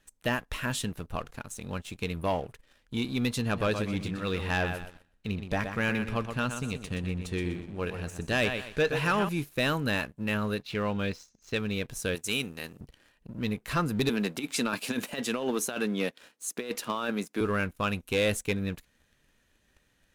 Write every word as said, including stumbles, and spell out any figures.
that passion for podcasting once you get involved? You, you mentioned how yeah, both of you didn't really have any, any background, background in podcasting. It turned into what it has today. But, but how have you found that now that you're almost seventy episodes in? And I mean, it becomes a bit of an addiction, I can imagine. All of a sudden, your spare time is built around finding guests, getting them to...